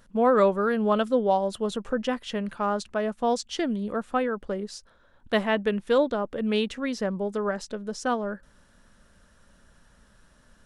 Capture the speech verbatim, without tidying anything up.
Moreover, in one of the walls was a projection caused by a false chimney or fireplace that had been filled up and made to resemble the rest of the cellar.